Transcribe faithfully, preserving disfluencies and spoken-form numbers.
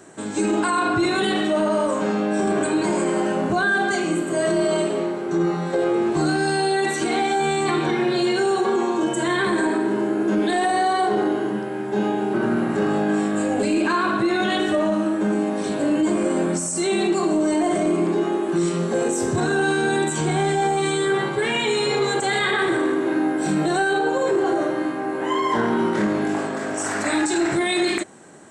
You are beautiful, no matter what they say. Words can't bring you down, no. We are beautiful in every single way. These words can't bring you down, no. So don't you bring me down.